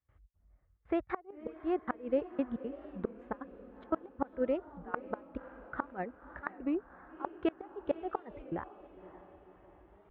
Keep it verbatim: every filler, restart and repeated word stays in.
ସେଠାରେ ଗୋଟିଏ ଧାଡ଼ିରେ ଇଡଲି, ଦୋସା, ଛୋଲେ ଭଟୁରେ, ଦାଲ ବାଟି, ଖମଣ, ଖାଣ୍ଡବି ଆଉ କେଜାଣି କେତେ କ'ଣ ଥିଲା।